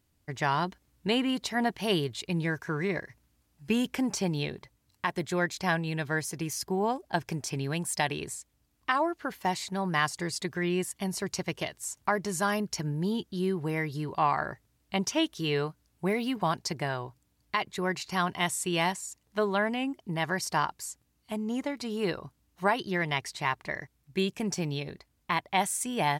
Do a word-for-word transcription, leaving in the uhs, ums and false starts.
Your job? Maybe turn a page in your career. Be continued at the Georgetown University School of Continuing Studies. Our professional master's degrees and certificates are designed to meet you where you are and take you where you want to go. At Georgetown S C S, the learning never stops, and neither do you. Write your next chapter. Be continued at s c s